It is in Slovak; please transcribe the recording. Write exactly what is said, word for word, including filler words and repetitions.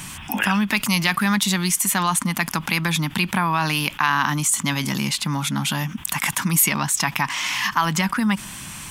Veľmi pekne ďakujeme, čiže vy ste sa vlastne takto priebežne pripravovali a ani ste nevedeli ešte možno, že takáto misia vás čaká. Ale ďakujeme.